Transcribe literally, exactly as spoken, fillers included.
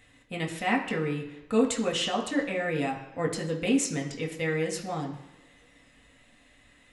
In a factory, go to a shelter area or to the basement if there is one.